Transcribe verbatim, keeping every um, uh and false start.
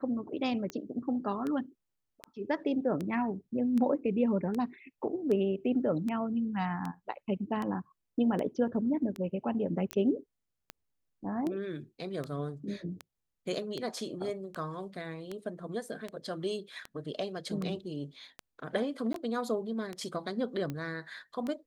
không có quỹ đen và chị cũng không có luôn. Chị rất tin tưởng nhau, nhưng mỗi cái điều đó là cũng vì tin tưởng nhau nhưng mà lại thành ra là nhưng mà lại chưa thống nhất được về cái quan điểm tài chính. Đấy. Ừ, em hiểu rồi. Ừ. Thế em nghĩ là chị nên có cái phần thống nhất giữa hai vợ chồng đi. Bởi vì em và chồng ừ. em thì ở đấy thống nhất với nhau rồi, nhưng mà chỉ có cái nhược điểm là không biết